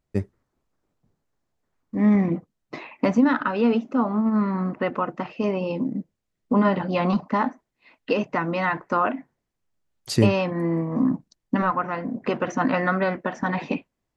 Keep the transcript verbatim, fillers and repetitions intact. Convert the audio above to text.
Sí. Mm. Encima había visto un reportaje de uno de los guionistas, que es también actor. Sí. em, no me acuerdo el, qué person- el nombre del personaje,